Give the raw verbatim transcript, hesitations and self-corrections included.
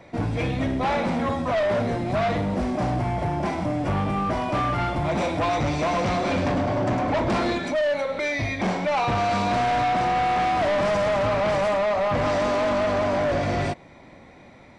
Can't find your black and white. I just want to know what are you trying to be tonight?